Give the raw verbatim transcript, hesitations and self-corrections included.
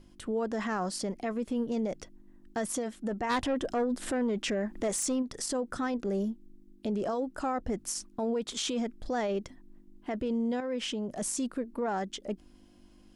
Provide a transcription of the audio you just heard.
toward the house and everything in it, as if the battered old furniture that seemed so kindly, and the old carpets on which she had played, had been nourishing a secret grudge